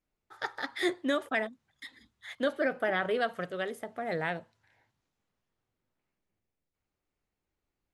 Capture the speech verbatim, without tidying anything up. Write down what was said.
No, para, no, pero para arriba, Portugal está para el lado.